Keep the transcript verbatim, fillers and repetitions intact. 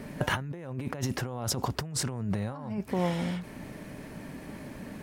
담배 연기까지 들어와서 고통스러운데요. 아이고.